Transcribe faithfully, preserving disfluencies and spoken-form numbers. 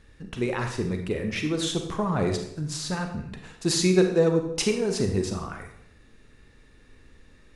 At him again, she was surprised and saddened to see that there were tears in his eyes.